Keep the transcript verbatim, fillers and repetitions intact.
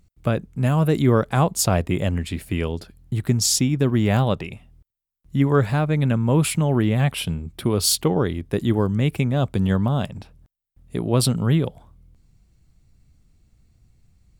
But now that you are outside the energy field, you can see the reality. You are having an emotional reaction to a story that you were making up in your mind. It wasn't real.